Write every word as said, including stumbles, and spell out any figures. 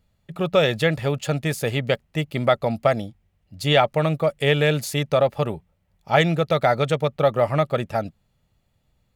ପଞ୍ଜୀକୃତ ଏଜେଣ୍ଟ ହେଉଛନ୍ତି ସେହି ବ୍ୟକ୍ତି କିମ୍ବା କମ୍ପାନୀ ଯିଏ ଆପଣଙ୍କ ଏଲ୍ ଏଲ୍ ସି ତରଫରୁ ଆଇନଗତ କାଗଜପତ୍ର ଗ୍ରହଣ କରିଥାନ୍ତି ।